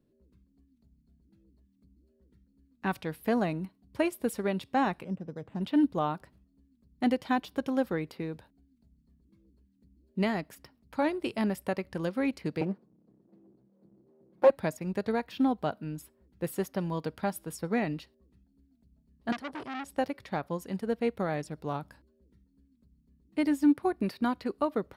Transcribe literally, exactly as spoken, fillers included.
After filling, place the syringe back into the retention block and attach the delivery tube. Next, prime the anesthetic delivery tubing by pressing the directional buttons. The system will depress the syringe until the anesthetic travels into the vaporizer block. It is important not to overprime